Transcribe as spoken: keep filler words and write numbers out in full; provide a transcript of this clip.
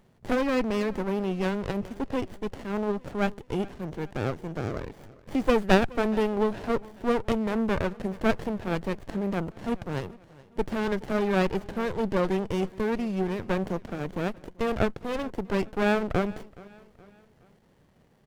Illinois Mayor Delaney Young anticipates the town will collect eight hundred thousand dollars. She says that funding will help float a number of construction projects coming down the pipeline. The town of Telluride is currently building a thirty-unit rental project and are planning to break ground on